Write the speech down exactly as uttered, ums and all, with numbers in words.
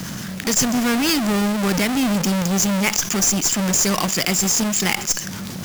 The temporary loan will then be redeemed using net proceeds from the sale of the existing flat.